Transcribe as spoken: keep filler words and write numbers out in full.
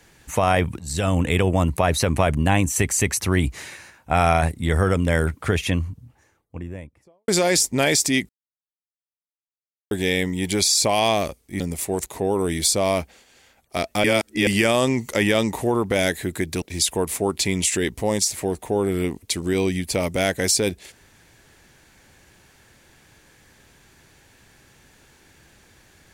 five zone, eight oh one, five seven five, nine six six three. Uh, you heard him there, Christian. What do you think? It's always nice, nice to eat game. You just saw in the fourth quarter, you saw a, a, a young a young quarterback who could he scored fourteen straight points the fourth quarter to, to reel Utah back. I said,